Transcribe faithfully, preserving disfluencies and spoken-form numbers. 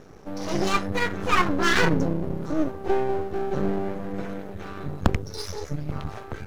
Ele é tão travado.